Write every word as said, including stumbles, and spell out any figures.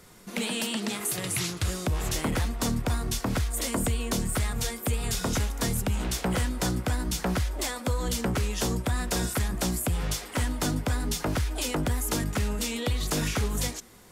Меня сразил крылов, рам-пам-пам. Сразилась, овладела, черт возьми. Рам-пам-пам, доволен, вижу по глазам всем. Рам-пам-пам, и посмотрю, и лишь спрошу, зачем.